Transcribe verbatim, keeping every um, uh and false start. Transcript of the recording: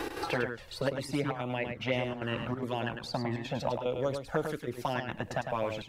so that you see how I might jam on it, groove on it with some musicians, although it works perfectly fine at the tempo I was just